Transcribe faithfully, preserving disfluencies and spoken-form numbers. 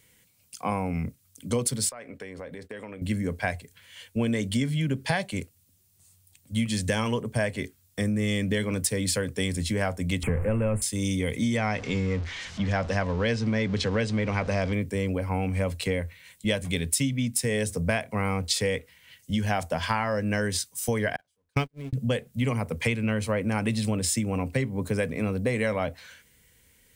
um, go to the site and things like this, they're going to give you a packet. When they give you the packet, you just download the packet, and then they're going to tell you certain things that you have to get your L L C, your E I N. You have to have a resume, but your resume don't have to have anything with home health care. You have to get a T B test, a background check. You have to hire a nurse for your actual company, but you don't have to pay the nurse right now. They just want to see one on paper because at the end of the day, they're like,